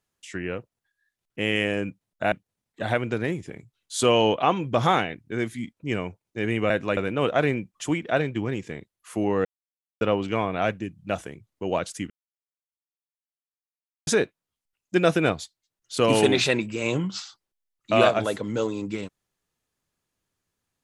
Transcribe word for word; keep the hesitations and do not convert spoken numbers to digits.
up, and I, I haven't done anything. So I'm behind. And if you, you know, if anybody like that knows, I didn't tweet, I didn't do anything for that I was gone. I did nothing but watch T V. That's it. Did nothing else. So you finish any games? You uh, have like a million games.